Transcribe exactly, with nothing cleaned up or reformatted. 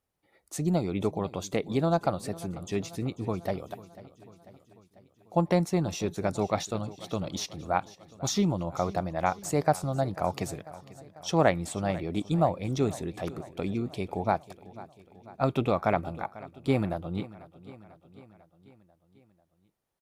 次の拠り所として家の中の設備の充実に動いたようだ。コンテンツへの支出が増加した人の意識には、欲しいものを買うためなら生活の何かを削る。将来に備えるより今をエンジョイするタイプという傾向があった。アウトドアから漫画、ゲームなどに